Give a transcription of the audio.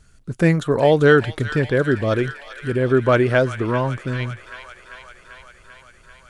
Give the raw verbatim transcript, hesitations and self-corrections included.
The things were all there to content everybody, yet everybody has the wrong thing.